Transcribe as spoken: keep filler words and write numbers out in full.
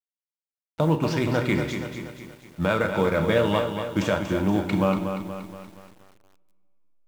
Talutushihna kiristyy. Mäyräkoira Bella pysähtyy nuuhkimaan.